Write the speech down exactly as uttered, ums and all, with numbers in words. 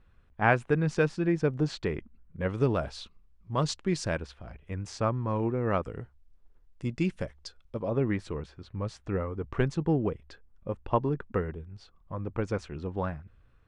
as the necessities of the state, nevertheless, must be satisfied in some mode or other, the defect of other resources must throw the principal weight of public burdens on the possessors of land.